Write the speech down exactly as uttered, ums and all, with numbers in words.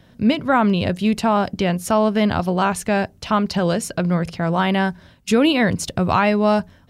Mitt Romney of Utah, Dan Sullivan of Alaska, Thom Tillis of North Carolina, Joni Ernst of Iowa,